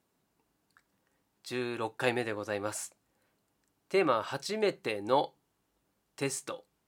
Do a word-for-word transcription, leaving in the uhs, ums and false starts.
じゅうろっかいめでございます。テーマは初めてのテスト